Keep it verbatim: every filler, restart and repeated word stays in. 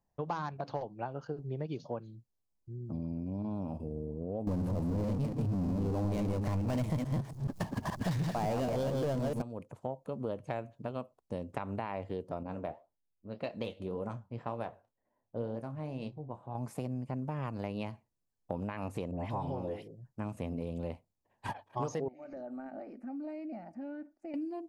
อนุบาลประถมแล้วก็คือมีไม่กี่คนอืมอ๋อโหเหมือนผมเลยเนี่ยอยู่โรงเรียนเดียวกันปะเนี่ยไปก็เออเรื่องเอ้ยสมุดพกก็เบื่อกันแล้วก็แต่จำได้คือตอนนั้นแบบมันก็เด็กอยู่เนาะที่เขาแบบเออต้องให้ผู้ปกครองเซ็นกันบ้านอะไรเงี้ยผมนั่งเซ็นในห้โอ้โหองเลยนั่งเซ็นเองเลยอ๋อเซ็นแล้วครูก็เดินมาเอ้ยทำอะไรเนี่ยเธอเซ็นนั่น